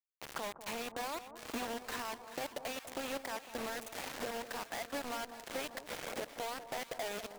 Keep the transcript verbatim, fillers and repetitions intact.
called PayMall. You will come with aid for your customers. They will come every month, pick the form at eight.